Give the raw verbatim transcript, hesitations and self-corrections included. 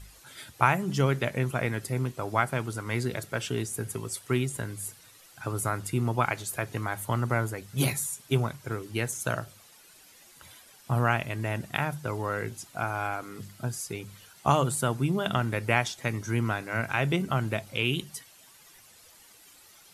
But I enjoyed their in-flight entertainment. The Wi-Fi was amazing, especially since it was free. Since I was on T-Mobile, I just typed in my phone number. I was like, yes, it went through. Yes, sir. All right, and then afterwards, um, let's see. Oh, so we went on the Dash ten Dreamliner. I've been on the eight.